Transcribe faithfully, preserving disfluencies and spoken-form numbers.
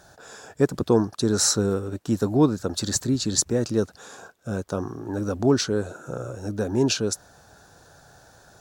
Это потом через какие-то годы, там, через три, через пять лет, там, иногда больше, иногда меньше,